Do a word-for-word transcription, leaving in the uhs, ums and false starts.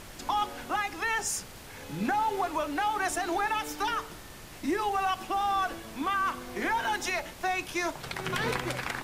talk like this, no one will notice, and when I stop, you will applaud my energy. Thank you. Thank you.